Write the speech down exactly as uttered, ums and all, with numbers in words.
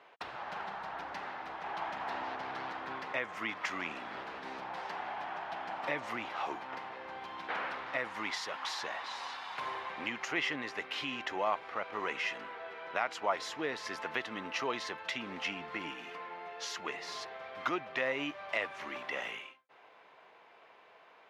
Every dream, every hope, every success. Nutrition is the key to our preparation. That's why Swiss is the vitamin choice of Team G B. Swiss. Good day every day.